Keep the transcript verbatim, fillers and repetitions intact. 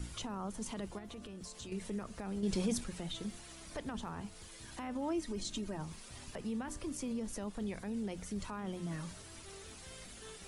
Charles has had a grudge against you for not going into his profession, but not I. I have always wished you well, but you must consider yourself on your own legs entirely now.